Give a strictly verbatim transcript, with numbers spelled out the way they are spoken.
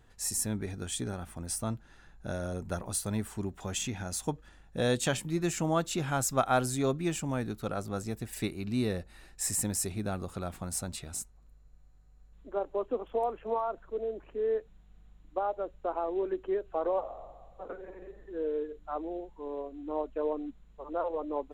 سیستم بهداشتی در افغانستان در آستانه فروپاشی هست. خب چشم دید شما چی هست و ارزیابی شما دکتر از وضعیت فعلی سیستم صحی در داخل افغانستان چی هست؟ در پاسخ سوال شما عرض کنیم که بعد از تحولی که فرا امو ناجوانانه و